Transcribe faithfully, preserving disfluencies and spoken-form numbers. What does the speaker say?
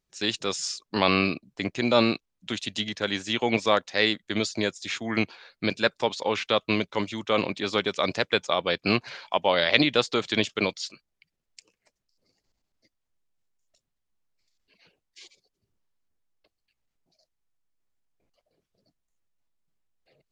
sehe ich, dass man den Kindern durch die Digitalisierung sagt, hey, wir müssen jetzt die Schulen mit Laptops ausstatten, mit Computern und ihr sollt jetzt an Tablets arbeiten, aber euer Handy, das dürft ihr nicht benutzen.